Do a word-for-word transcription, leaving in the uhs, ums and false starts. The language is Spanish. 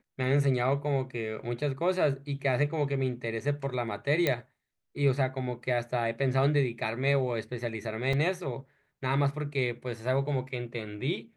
me han enseñado como que muchas cosas y que hacen como que me interese por la materia. Y o sea, como que hasta he pensado en dedicarme o especializarme en eso, nada más porque pues es algo como que entendí